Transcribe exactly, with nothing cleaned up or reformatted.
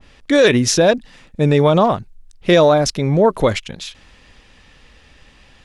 "Good," he said, and they went on, Hale asking more questions.